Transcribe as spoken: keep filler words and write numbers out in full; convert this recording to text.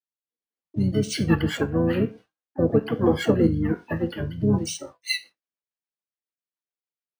Il décide de se venger en retournant sur les lieux avec un bidon d'essence.